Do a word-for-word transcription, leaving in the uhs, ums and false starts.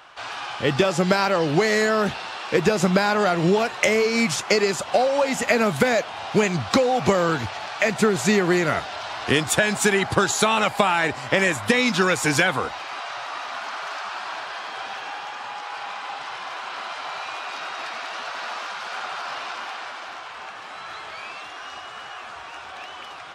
It doesn't matter where, it doesn't matter at what age, it is always an event when Goldberg enters the arena. Intensity personified and as dangerous as ever.